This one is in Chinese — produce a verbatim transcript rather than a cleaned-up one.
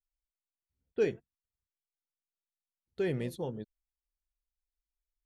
对对，没错没错。